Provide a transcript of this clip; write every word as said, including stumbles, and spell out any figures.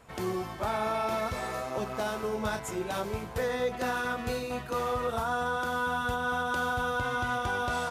הוא בא, אותנו מצילה מפגע מכל רע.